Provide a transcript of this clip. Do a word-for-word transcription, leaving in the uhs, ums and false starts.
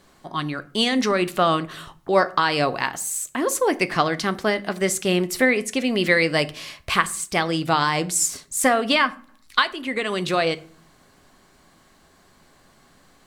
on your Android phone or iOS. I also like the color template of this game. It's very, it's giving me very like pastel-y vibes. So yeah, I think you're going to enjoy it.